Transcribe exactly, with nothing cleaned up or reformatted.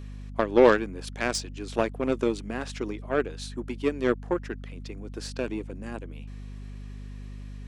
Our Lord in this passage is like one of those masterly artists who begin their portrait painting with the study of anatomy.